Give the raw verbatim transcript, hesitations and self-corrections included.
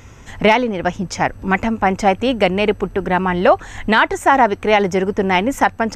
Rally నిర్వహించారు. మఠం పంచాయతీ గన్నేరుపుట్టు గ్రామాల్లో నాటుసారా విక్రయాలు జరుగుతున్నాయని సర్పంచ్